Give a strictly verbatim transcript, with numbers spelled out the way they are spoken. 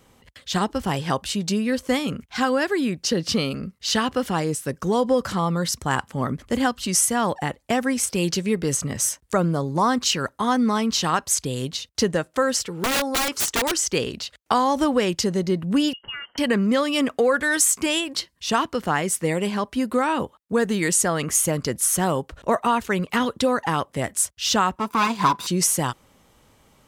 Shopify helps you do your thing, however you cha-ching. Shopify is the global commerce platform that helps you sell at every stage of your business. From the launch your online shop stage to the first real-life store stage, all the way to the did we hit a million orders stage. Shopify's there to help you grow. Whether you're selling scented soap or offering outdoor outfits, Shopify helps you sell.